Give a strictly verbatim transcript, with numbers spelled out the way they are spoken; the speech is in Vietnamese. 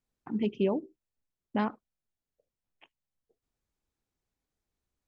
Phạm Thế Khiếu đó.